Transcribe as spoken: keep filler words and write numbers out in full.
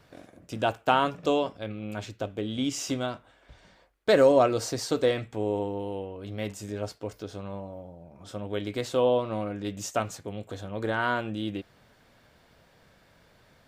ti dà tanto, è una città bellissima, però allo stesso tempo i mezzi di trasporto sono, sono quelli che sono, le distanze comunque sono grandi.